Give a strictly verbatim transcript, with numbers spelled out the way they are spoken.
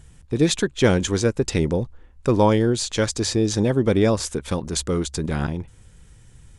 The district judge was at the table, the lawyers, justices, and everybody else that felt disposed to dine.